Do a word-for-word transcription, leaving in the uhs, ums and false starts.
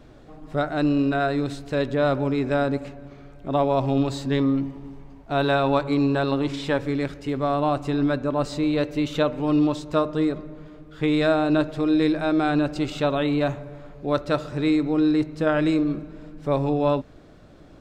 فأنى يستجاب لذلك؟ رواه مسلم. ألا وإن الغش في الاختبارات المدرسية شر مستطير، خيانة للأمانة الشرعية وتخريب للتعليم، فهو